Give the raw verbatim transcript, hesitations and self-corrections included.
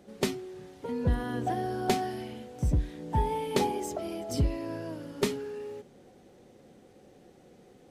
In other words, please be true.